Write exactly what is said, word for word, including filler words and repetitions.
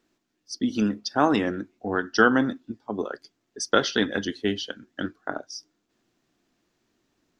Speaking Italian or German in public, especially in education and press.